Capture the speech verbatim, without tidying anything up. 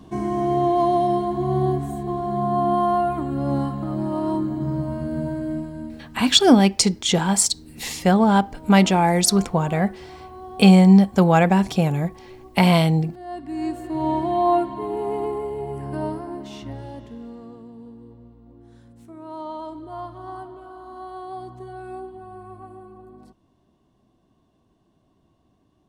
I actually like to just fill up my jars with water in the water bath canner and